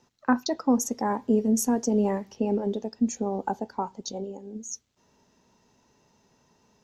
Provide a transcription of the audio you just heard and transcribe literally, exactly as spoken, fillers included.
After Corsica, even Sardinia came under the control of the Carthaginians.